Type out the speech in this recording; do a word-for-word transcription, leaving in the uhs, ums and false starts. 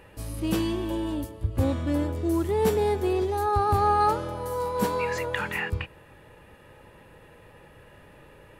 music dot help